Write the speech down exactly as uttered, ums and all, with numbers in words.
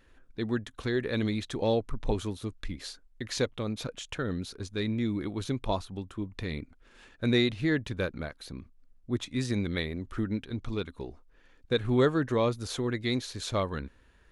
They were declared enemies to all proposals of peace, except on such terms as they knew it was impossible to obtain, and they adhered to that maxim, which is in the main prudent and political, that whoever draws the sword against his sovereign